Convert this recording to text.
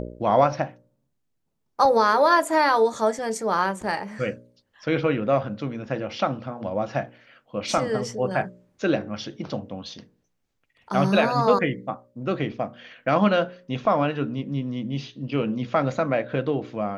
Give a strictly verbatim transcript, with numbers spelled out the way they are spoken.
娃娃菜。哦，娃娃菜啊，我好喜欢吃娃娃菜。对，所以说有道很著名的菜叫上汤娃娃菜和上是的，汤菠菜，是的。这两个是一种东西。然后这两个你都可哦，以放，你都可以放。然后呢，你放完了就你你你你你就你放个三百克豆腐啊，